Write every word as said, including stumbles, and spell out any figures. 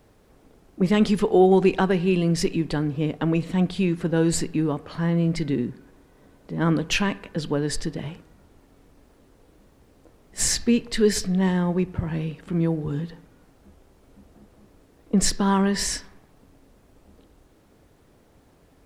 We thank you for all the other healings that you've done here, and we thank you for those that you are planning to do down the track as well as today. Speak to us now, we pray, from your word. Inspire us.